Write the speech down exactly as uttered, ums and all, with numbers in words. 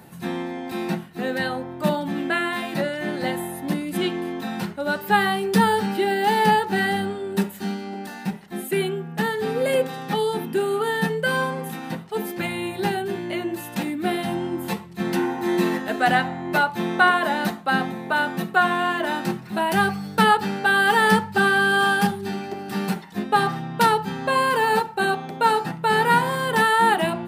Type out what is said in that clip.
Welkom bij de lesmuziek, wat fijn dat je er bent. Zing een lied of doe een dans of speel een instrument. Para pa para pa pa para para pa para pa pa pa para pa pa para.